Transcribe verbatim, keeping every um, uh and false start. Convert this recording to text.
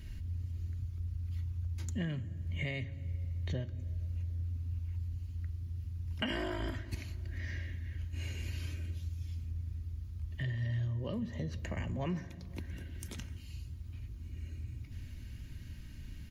Uh, hey, what's up? Ah! Uh, what was his problem?